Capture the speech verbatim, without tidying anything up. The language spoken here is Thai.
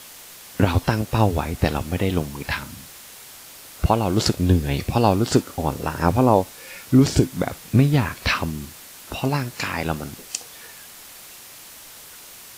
เราตั้งเป้าไว้แต่เราไม่ได้ลงมือทำเพราะเรารู้สึกเหนื่อยเพราะเรารู้สึกอ่อนล้าเพราะเรารู้สึกแบบไม่อยากทำเพราะร่างกายเรามัน